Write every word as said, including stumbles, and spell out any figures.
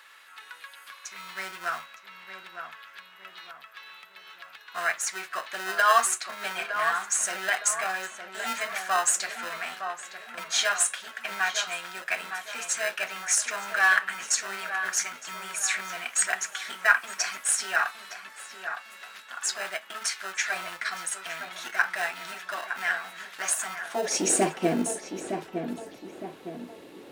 Doing really well, doing really well, doing really well. Alright, so we've got the last minute now, so let's go even faster for me. And just keep imagining you're getting fitter, getting stronger, and it's really important in these three minutes. Let's keep that intensity up. That's where the interval training comes in. Keep that going. You've got now less than forty seconds. forty seconds. forty seconds.